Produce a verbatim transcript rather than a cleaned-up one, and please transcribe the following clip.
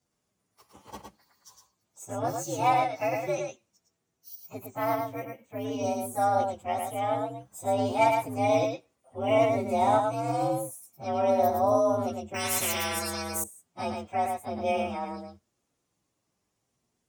So once you have it perfect, hit the bottom for, for you to install like a truss routing. So you have to know where the dowel pin is and where the hole in the compressor housing is, like the compressor and bearing housing.